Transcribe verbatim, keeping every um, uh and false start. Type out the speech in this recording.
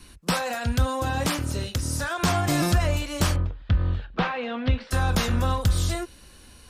But I know what it takes. I'm motivated by a mix of emotion